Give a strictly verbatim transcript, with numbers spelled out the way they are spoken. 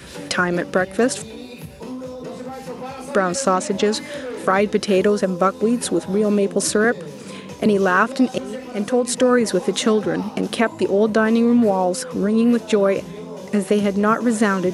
Time at breakfast. Brown sausages, fried potatoes and buckwheats with real maple syrup. And he laughed and ate and told stories with the children and kept the old dining room walls ringing with joy as they had not resounded